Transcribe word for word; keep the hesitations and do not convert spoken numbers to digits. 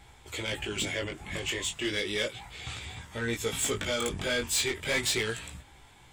connectors. I haven't had a chance to do that yet. Underneath the foot pad, pads, pegs here,